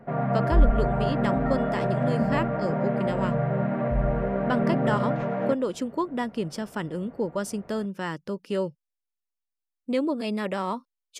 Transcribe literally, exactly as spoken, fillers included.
và các lực lượng Mỹ đóng quân tại những nơi khác ở Okinawa. Bằng cách đó, quân đội Trung Quốc đang kiểm tra phản ứng của Washington và Tokyo. Nếu một ngày nào đó,